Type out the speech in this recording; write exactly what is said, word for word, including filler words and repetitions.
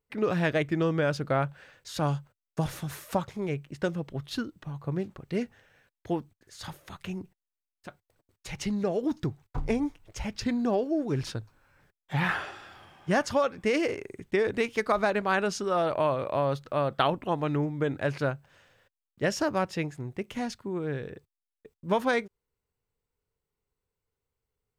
ikke noget at have rigtig noget med os at gøre. Så hvorfor fucking ikke, i stedet for at bruge tid på at komme ind på det, brug, så fucking, så, tag til Norge, du. Ikke? Tag til Norge, Wilson. Ja. Jeg tror, det, det, det kan godt være, det er mig, der sidder og, og, og dagdrømmer nu, men altså, jeg sad bare og tænkte sådan, det kan jeg sgu, øh, hvorfor ikke